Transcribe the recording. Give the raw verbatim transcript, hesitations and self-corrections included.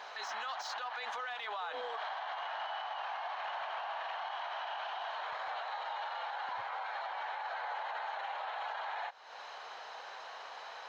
It's not stopping for anyone.